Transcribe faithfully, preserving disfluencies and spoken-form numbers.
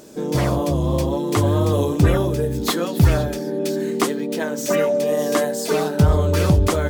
Whoa, whoa, know that you're fine. Every kind of sick, man, that's why I don't do work.